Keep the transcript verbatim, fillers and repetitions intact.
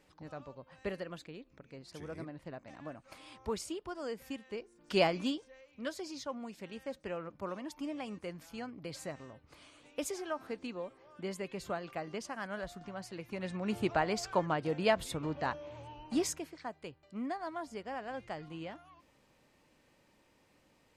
Yo tampoco. Pero tenemos que ir, porque seguro sí. que merece la pena. Bueno, pues sí puedo decirte que allí, no sé si son muy felices, pero por lo menos tienen la intención de serlo. Ese es el objetivo desde que su alcaldesa ganó las últimas elecciones municipales con mayoría absoluta. Y es que fíjate, nada más llegar a la alcaldía,